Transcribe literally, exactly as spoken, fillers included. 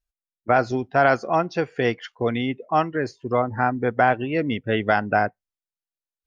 و زودتر از آنچه فکر کنید آن رستوران هم به بقیه می پیوندد.